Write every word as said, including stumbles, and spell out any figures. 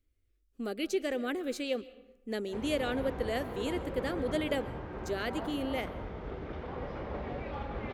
மகிழ்ச்சிகரமான விஷயம். நம் இந்திய ராணுவத்துல வீரத்துக்கு தான் முதலிடம், ஜாதிக்கு இல்ல.